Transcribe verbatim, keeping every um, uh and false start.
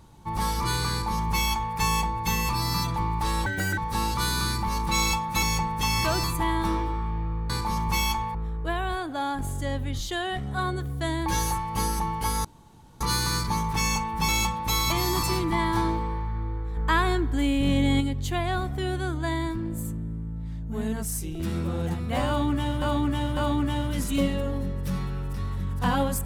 Every shirt on the fence. In the two now, I am bleeding a trail through the lens. When I see what I now know, know, know, know is you. I was